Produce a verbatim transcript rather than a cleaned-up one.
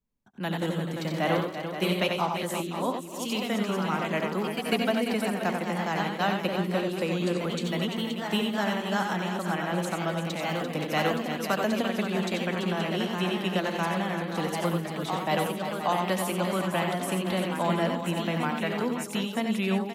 నలుగురు మృతి చెందారు. దీనిపై ఆఫీస్ సీఈఓ స్టీఫెన్ రూ మాట్లాడుతూ సిబ్బంది చేసిన తప్పిదం కారణంగా టెక్నికల్ ఫెయిల్యూర్ వచ్చిందని, దీని కారణంగా అనేక మరణాలు సంభవించాయని తెలిపారు. స్వతంత్ర రివ్యూ చేపడుతున్నారని, దీనికి గల కారణాలను తెలుసుకున్నట్లు చెప్పారు. ఆఫ్టర్ సింగపూర్ బ్రాంచ్ సింగ్టన్ ఓనర్ దీనిపై మాట్లాడుతూ స్టీఫెన్ రియూ